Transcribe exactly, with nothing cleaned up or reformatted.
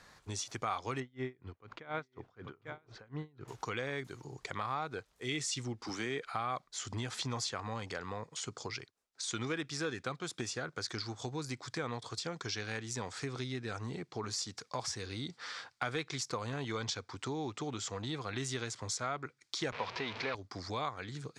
N'hésitez pas à relayer nos podcasts auprès de vos amis, de vos collègues, de vos camarades, et si vous le pouvez, à soutenir financièrement également ce projet. Ce nouvel épisode est un peu spécial parce que je vous propose d'écouter un entretien que j'ai réalisé en février dernier pour le site Hors Série avec l'historien Johann Chapoutot autour de son livre « Les Irresponsables, qui a porté Hitler au pouvoir », un livre